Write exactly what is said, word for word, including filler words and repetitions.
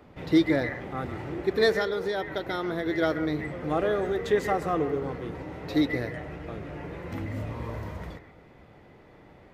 ठीक है। हाँ जी। कितने सालों से आपका काम है गुजरात में? हमारे हो गए छः सात साल हो गए वहाँ पे। ठीक है।